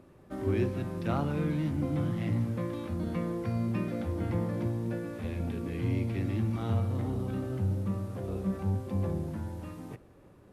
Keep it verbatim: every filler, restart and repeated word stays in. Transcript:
With a dollar in my hand and an aching in my heart.